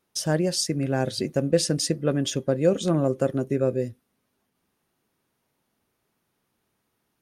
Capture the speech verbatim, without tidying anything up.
Àrees similars i també sensiblement superiors en l'alternativa B.